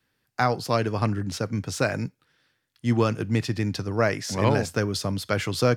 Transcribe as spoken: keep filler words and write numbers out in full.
outside of one hundred seven percent, you weren't admitted into the race oh. unless there was some special circumstance.